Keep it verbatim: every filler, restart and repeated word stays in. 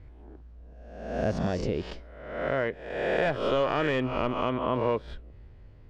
That's my take. Alright, yeah, so I'm in. I'm, I'm, I'm hooked.